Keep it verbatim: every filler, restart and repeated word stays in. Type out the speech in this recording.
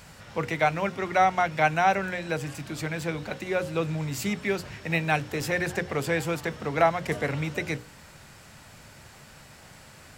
porque ganó el programa, ganaron las instituciones educativas, los municipios, en enaltecer este proceso, este programa que permite que